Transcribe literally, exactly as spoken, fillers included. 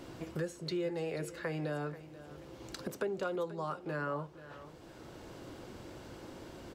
This D N A is kind of, it's been done a lot now.